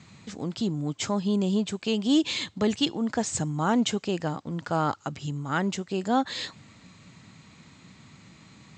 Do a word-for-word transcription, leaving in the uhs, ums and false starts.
उनकी मूंछों ही नहीं झुकेगी बल्कि उनका सम्मान झुकेगा, उनका अभिमान झुकेगा।